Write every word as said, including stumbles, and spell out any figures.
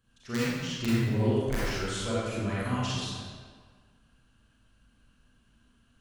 Strange, dim world of pictures swept through my consciousness.